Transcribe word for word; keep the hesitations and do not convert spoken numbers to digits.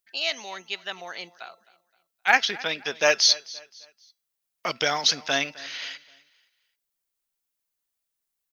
and more and give them more info. I actually think that that's a balancing thing.